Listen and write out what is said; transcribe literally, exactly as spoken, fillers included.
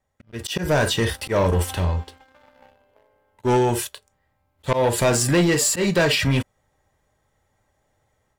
به چه وجه اختیار افتاد؟ گفت تا فضله صیدش می